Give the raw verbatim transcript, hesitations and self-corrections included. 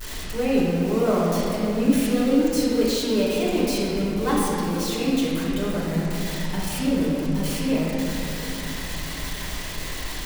Brave world, a new feeling to which she had hitherto been blessedly a stranger crept over her. A feeling of fear.